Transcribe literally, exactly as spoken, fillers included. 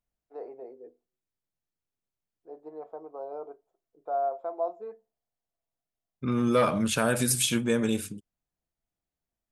ده ايه ده ايه ده ده الدنيا فاهم اتغيرت. انت فاهم قصدي؟ لا، مش عارف يوسف شريف بيعمل ايه في